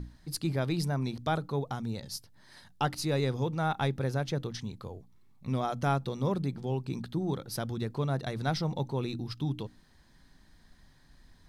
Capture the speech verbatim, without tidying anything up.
a významných parkov a miest. Akcia je vhodná aj pre začiatočníkov. No a táto Nordic Walking Tour sa bude konať aj v našom okolí už túto